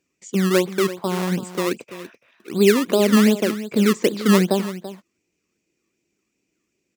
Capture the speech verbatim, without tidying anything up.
some lovely plants, like really gardening is like can be such an investment.